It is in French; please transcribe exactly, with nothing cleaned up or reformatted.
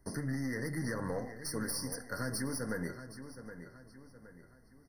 publié régulièrement sur le site Radio Zamané.